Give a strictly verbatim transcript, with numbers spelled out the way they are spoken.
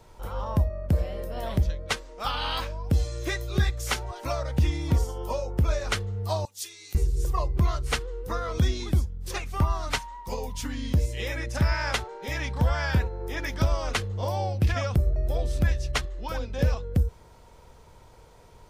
Oh, baby. Ah, hit licks, Florida Keys, old player, old cheese, smoke blunts, burn leaves, take funds, gold trees. Anytime, any grind, any gun, I don't care, won't snitch, wouldn't dare.